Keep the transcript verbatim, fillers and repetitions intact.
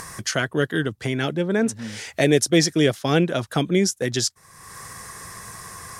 a track record of paying out dividends. Mm-hmm. And it's basically a fund of companies that just